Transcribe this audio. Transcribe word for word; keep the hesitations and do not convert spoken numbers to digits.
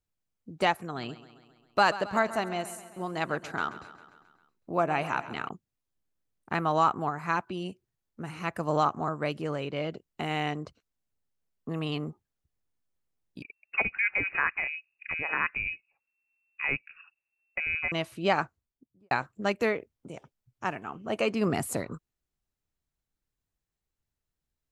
Definitely. But the parts I miss will never trump what I have now. I'm a lot more happy. I'm a heck of a lot more regulated. And I mean, and if, yeah, yeah, like they're, yeah, I don't know. Like I do miss certain